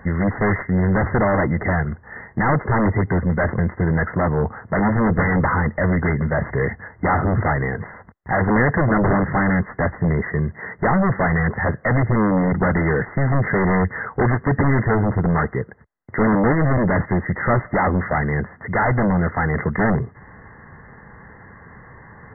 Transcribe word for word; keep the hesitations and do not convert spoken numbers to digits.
You've researched and you've invested all that you can. Now it's time to take those investments to the next level by using the brand behind every great investor, Yahoo Finance. As America's number one finance destination, Yahoo Finance has everything you need, whether you're a seasoned trader or just dipping your toes into the market. Join the millions of investors who trust Yahoo Finance to guide them on their financial journey.